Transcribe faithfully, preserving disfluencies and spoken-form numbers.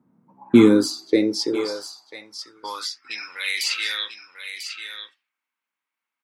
Years stencils was in racial